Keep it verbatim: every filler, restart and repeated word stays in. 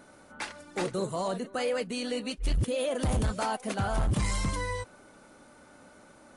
ਉਦੋਂ ਹੌਲ ਪਏ ਵੇ ਦਿਲ ਵਿੱਚ ਫੇਰ ਲੈਣਾ ਦਾਖਲਾ।